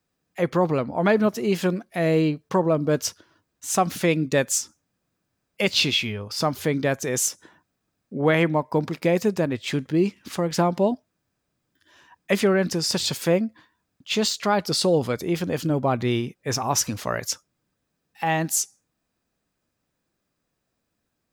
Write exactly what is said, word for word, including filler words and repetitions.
a problem, or maybe not even a problem, but something that itches you, something that is way more complicated than it should be, for example. If you're into such a thing, just try to solve it, even if nobody is asking for it. And